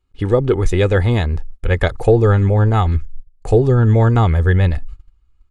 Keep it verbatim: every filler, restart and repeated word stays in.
He rubbed it with the other hand, but it got colder and more numb, colder and more numb every minute.